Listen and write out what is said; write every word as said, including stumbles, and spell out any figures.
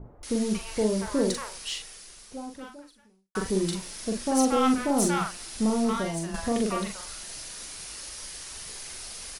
Things for thought. Between the father and son, miser and prodigal.